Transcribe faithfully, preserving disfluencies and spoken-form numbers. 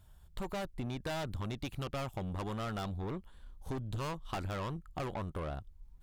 থকা তিনিটা ধ্বনি তীক্ষ্ণতাৰ সম্ভাৱনাৰ নাম হ'ল শুদ্ধ, সাধাৰণ আৰু অন্তৰা।